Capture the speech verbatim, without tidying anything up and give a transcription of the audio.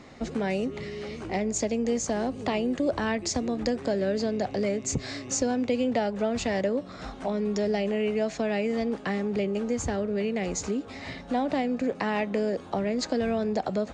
of mine and setting this up. Time to add some of the colors on the lids. So I'm taking dark brown shadow on the liner area of her eyes and I am blending this out very nicely. Now time to add uh, orange color on the above